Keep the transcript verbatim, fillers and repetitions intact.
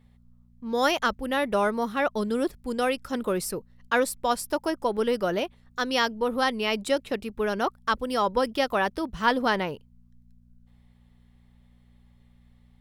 মই আপোনাৰ দৰমহাৰ অনুৰোধ পুনৰীক্ষণ কৰিছো আৰু স্পষ্টকৈ ক'বলৈ গলে আমি আগবঢ়োৱা ন্যায্য ক্ষতিপূৰণক আপুনি অৱজ্ঞা কৰাটো ভাল হোৱা নাই।